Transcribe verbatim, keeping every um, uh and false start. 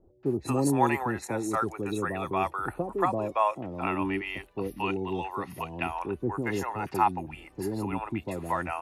So this, so this morning we're just going to start with this regular bobber. We're probably about, I don't know, maybe a foot, a little over a foot down. We're fishing over the top of weeds, so we don't want to be too far down.